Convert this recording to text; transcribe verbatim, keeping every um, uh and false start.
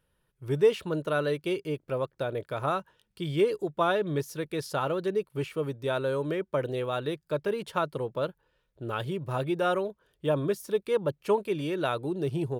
विदेश मंत्रालय के एक प्रवक्ता ने कहा कि ये उपाय मिस्र के सार्वजनिक विश्वविद्यालयों में पढ़ने वाले कतरी छात्रों पर, ना ही भागीदारों या मिस्र के बच्चों के लिए लागू नहीं होंगे।